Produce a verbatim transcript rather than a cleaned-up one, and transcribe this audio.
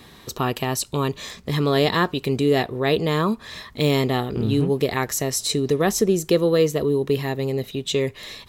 this podcast on the Himalaya app. You can do that right now, and um, mm-hmm. you will get access to the rest of these giveaways that we will be having in the future.